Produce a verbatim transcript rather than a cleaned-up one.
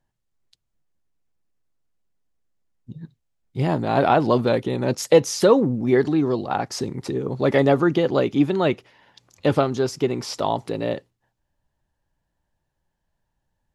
Yeah, man, I, I love that game. It's it's so weirdly relaxing too. Like I never get like even like if I'm just getting stomped in it.